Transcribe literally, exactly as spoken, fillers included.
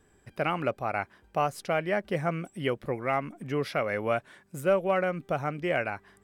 احترام لپاره په استرالیا کې هم یو پروګرام جوړ شوی و. زه غواړم په همدې اړه